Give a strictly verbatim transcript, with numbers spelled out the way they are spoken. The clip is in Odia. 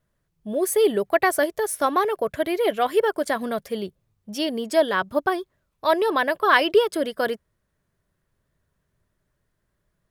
ମୁଁ ସେଇ ଲୋକଟା ସହିତ ସମାନ କୋଠରୀରେ ରହିବାକୁ ଚାହୁଁନଥିଲି, ଯିଏ ନିଜ ଲାଭ ପାଇଁ ଅନ୍ୟମାନଙ୍କ ଆଇଡିଆ ଚୋରି କରି